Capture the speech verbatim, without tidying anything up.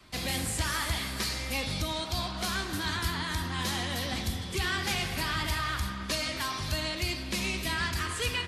Pensar que todo va mal te alejará de la felicidad. Así que